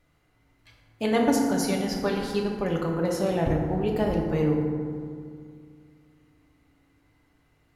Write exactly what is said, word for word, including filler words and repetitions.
En ambas ocasiones fue elegido por el Congreso de la República del Perú.